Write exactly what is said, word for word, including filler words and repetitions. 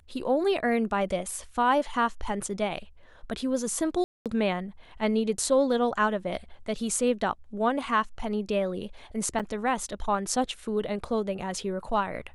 He only earned by this five halfpence a day, but he was a simple old man and needed so little out of it that he saved up one halfpenny daily and spent the rest upon such food and clothing as he required.